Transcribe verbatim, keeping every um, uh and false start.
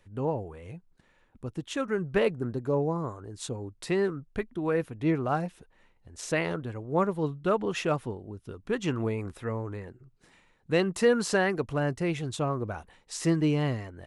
doorway, but the children begged them to go on, and so Tim picked away for dear life, and Sam did a wonderful double shuffle with the pigeon wing thrown in. Then Tim sang a plantation song about Cindy Ann